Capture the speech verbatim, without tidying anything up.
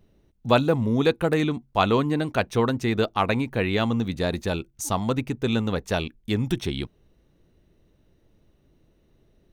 വല്ല മൂലക്കടയിലും പലോഞ്ഞനം കച്ചോടം ചെയ്ത് അടങ്ങിക്കഴിയാമെന്ന് വിചാരിച്ചാൽ സമ്മതിക്കത്തില്ലെന്ന് വച്ചാൽ എന്തു ചെയ്യും